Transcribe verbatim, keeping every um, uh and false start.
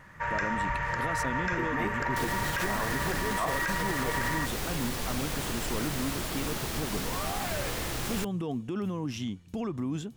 Car la musique, grâce à un mémorial du côté de l'histoire, le problème sera toujours notre blues à nous, à moins que ce ne soit le blues qui est notre bourgeois. Faisons donc de l'onologie pour le blues.